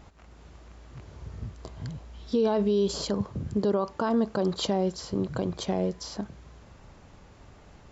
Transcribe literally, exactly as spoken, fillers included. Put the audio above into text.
я весел дураками кончается не кончается